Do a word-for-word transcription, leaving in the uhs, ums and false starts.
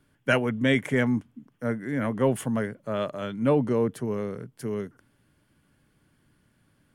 that would make him, uh, you know, go from a, a, a no-go to a to a